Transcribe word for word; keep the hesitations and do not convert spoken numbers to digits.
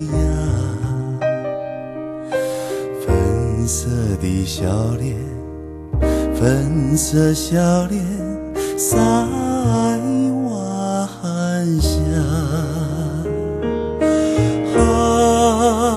粉色的笑脸，粉色笑脸在晚霞，啊，